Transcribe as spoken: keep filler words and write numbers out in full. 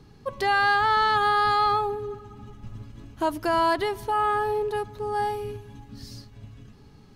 Down, I've got to find a place